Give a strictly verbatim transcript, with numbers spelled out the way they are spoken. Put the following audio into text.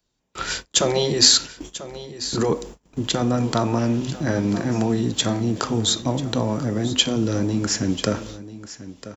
Changi East Changi East Road, Jalan Taman and M O E Changi Coast Outdoor Adventure Learning Centre.